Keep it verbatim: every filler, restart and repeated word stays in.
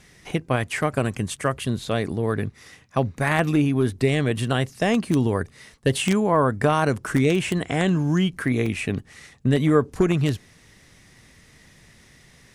hit by a truck on a construction site, Lord, and how badly he was damaged. And I thank you, Lord, that you are a God of creation and recreation, and that you are putting his